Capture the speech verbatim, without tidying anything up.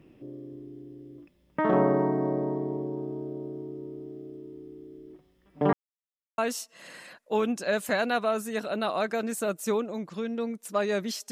Und äh, ferner war sie auch an der Organisation und Gründung zweier wichtiger